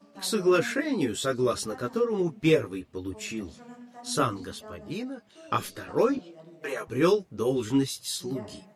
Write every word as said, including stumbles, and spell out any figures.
к соглашению, согласно которому первый получил сан господина, а второй приобрел должность слуги.